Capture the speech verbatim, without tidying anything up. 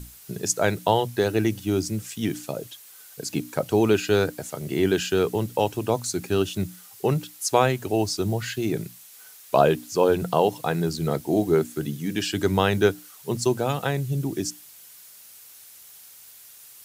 ist ein Ort der religiösen Vielfalt. Es gibt katholische, evangelische und orthodoxe Kirchen und zwei große Moscheen. Bald sollen auch eine Synagoge für die jüdische Gemeinde und sogar ein Hinduist